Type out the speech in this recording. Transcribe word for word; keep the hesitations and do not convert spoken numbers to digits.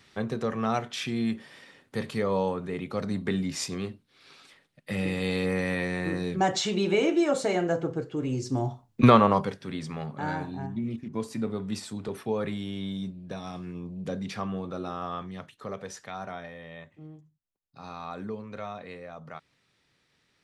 Veramente tornarci perché ho dei ricordi bellissimi. E... Ma ci vivevi o sei andato per turismo? No, no, no, per turismo. Eh, Ah, Gli ah. unici posti dove ho vissuto fuori da, da, diciamo, dalla mia piccola Pescara è Mm. a Londra e a Brighton.